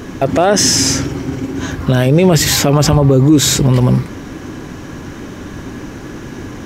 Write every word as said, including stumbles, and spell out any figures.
atas. Nah ini masih sama-sama bagus teman-teman.